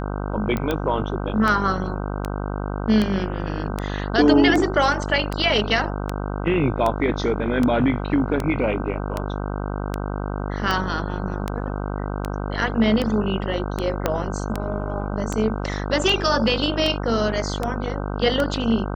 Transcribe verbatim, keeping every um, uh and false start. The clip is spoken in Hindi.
और बिगनर प्रॉन्स होते हैं। हाँ हाँ हाँ। हम्म हम्म हम्म। अ, तो तुमने वैसे प्रॉन्स ट्राई किया है क्या? हम्म काफी अच्छे होते हैं, मैंने बारबेक्यू का ही ट्राई किया प्रॉन्स। हाँ हाँ हाँ हाँ। यार मैंने वो नहीं ट्राई किया है प्रॉन्स। वैसे वैसे एक अ, दिल्ली में एक रेस्टोरेंट है, येलो चिली।